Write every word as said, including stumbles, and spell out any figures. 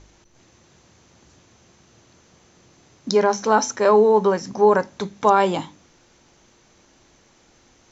ярославская область город тупая